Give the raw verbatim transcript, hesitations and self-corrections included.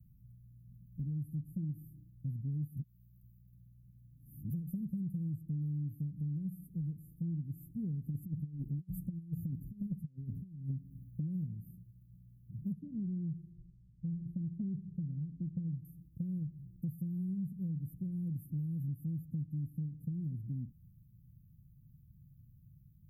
It is the truth of grace. That some commentators believe that the rest of its fruit of the Spirit is simply an explanation commentary upon love. And certainly there's some truth to that, because Paul defines or describes love in First Corinthians thirteen as being